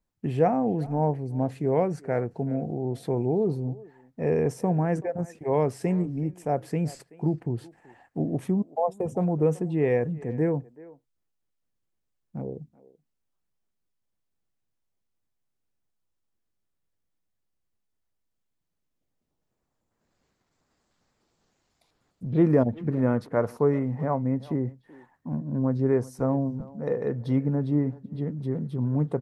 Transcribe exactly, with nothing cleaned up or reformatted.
Já os novos mafiosos, cara, como o Soloso, eh, são mais gananciosos, sem limites, sabe? Sem escrúpulos. O, o filme mostra essa mudança de era, entendeu? É. Brilhante, brilhante, cara. Foi realmente um- uma direção eh, digna de, de, de, de muita